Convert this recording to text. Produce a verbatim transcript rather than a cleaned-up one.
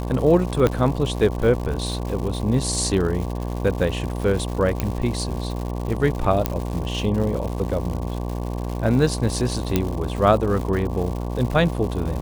In order to accomplish their purpose, it was necessary that they should first break in pieces every part of the machinery of the government, and this necessity was rather agreeable than painful to them.